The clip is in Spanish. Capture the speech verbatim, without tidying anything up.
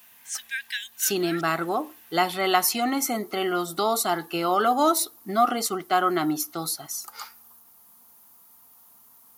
Sin embargo, las relaciones entre los dos arqueólogos no resultaron amistosas.